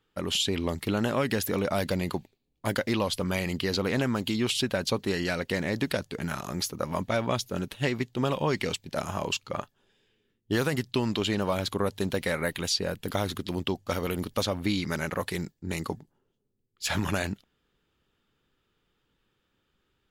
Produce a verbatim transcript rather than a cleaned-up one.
silloin. Kyllä ne oikeasti oli aika, niin kuin, aika ilosta meininkiä. Se oli enemmänkin just sitä, että sotien jälkeen ei tykätty enää angstata, vaan päinvastoin, että hei vittu, meillä on oikeus pitää hauskaa. Ja jotenkin tuntui siinä vaiheessa, kun ruvettiin tekemään Recklessia, että kahdeksankymmentäluvun Tukkahevi oli niin kuin tasan viimeinen rockin niin kuin semmoinen